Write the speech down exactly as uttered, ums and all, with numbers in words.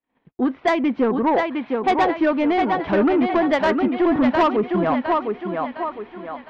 우사이드 지역으로 우사이드 지역으로 해당 지역에는 해당 젊은 유권자가 집중 분포하고 있으며